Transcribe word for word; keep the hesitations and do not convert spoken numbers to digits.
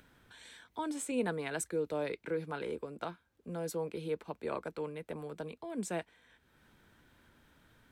On se siinä mielessä kyllä toi ryhmäliikunta, noi sunkin hip-hop-joogatunnit ja muuta, niin on se